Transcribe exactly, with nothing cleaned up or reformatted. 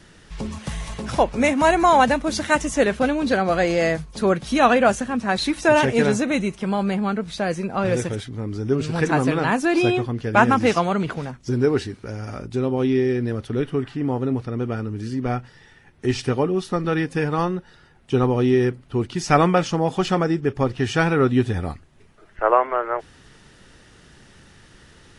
خب مهمان ما آمدن پشت خط تلفنمون، جناب آقای ترکی. آقای راسخ هم تشریف دارن. اجازه بدید که ما مهمان رو بیشتر از این آقای راسخ زنده باشید خیلی ممنونم نذاریم، بعد من پیغاما رو میخونم. زنده باشید. جناب آقای نعمت الله ترکی، معاون محترم برنامه‌ریزی و اشتغال استانداری تهران. جناب آقای ترکی سلام بر شما، خوش آمدید به پارک شهر رادیو تهران. سلام، منم